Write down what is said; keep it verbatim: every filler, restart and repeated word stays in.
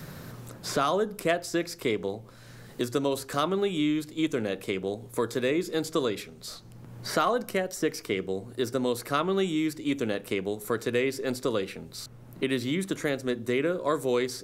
Solid cat six cable is the most commonly used Ethernet cable for today's installations. Solid cat six cable is the most commonly used Ethernet cable for today's installations. It is used to transmit data or voice